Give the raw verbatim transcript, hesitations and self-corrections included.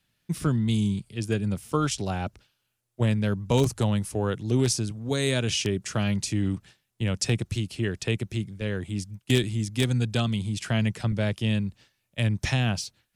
for me is that in the first lap, when they're both going for it, Lewis is way out of shape trying to, you know, take a peek here, take a peek there. He's he's given the dummy. He's trying to come back in and pass.